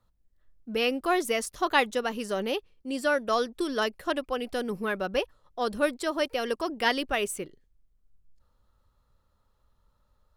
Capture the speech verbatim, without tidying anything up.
বেংকৰ জ্যেষ্ঠ কাৰ্যবাহীজনে নিজৰ দলটো লক্ষ্যত উপনীত নোহোৱাৰ বাবে অধৈৰ্য হৈ তেওঁলোকক গালি পাৰিছিল